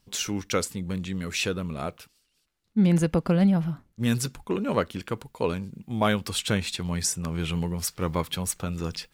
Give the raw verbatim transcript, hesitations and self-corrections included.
Uczestnik będzie miał siedem lat. Międzypokoleniowa. Międzypokoleniowa, kilka pokoleń. Mają to szczęście moi synowie, że mogą z prababcią spędzać